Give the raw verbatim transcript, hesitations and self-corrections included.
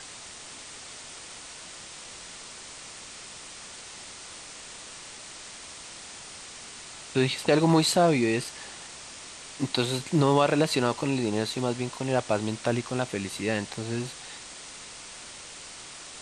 Tú dijiste algo muy sabio, es, entonces no va relacionado con el dinero, sino más bien con la paz mental y con la felicidad. Entonces,